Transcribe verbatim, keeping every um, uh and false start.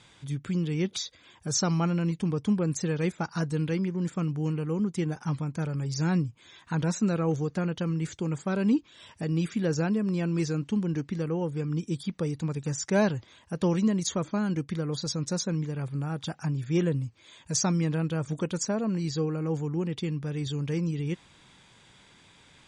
Dupy ny rehetra samy manana ny tombatombany tsirairay fa adiny iray mialoha ny fanombohan'ny lalao no tena avantarana izany. Andrasana raha ho voatanatra amin'ny fotoana farany ny filazany amin'ny hanomezan'ny tombon'ireo mpilalao avy amin'ny ekipa eto Madagasikara ataoriana ny tsy fahafahan'ireo mpilalao sasantsasany mila ravinahitra any ivelany. Samy miandrandra vokatra tsara amin'izao lalao voalohany hatrehan'ny Barezo indray ny rehetra.